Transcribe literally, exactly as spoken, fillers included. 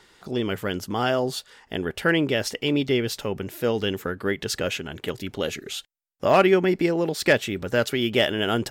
Luckily, my friends Miles and returning guest Amy Davis Tobin filled in for a great discussion on guilty pleasures. The audio may be a little sketchy, but that's what you get in an untitled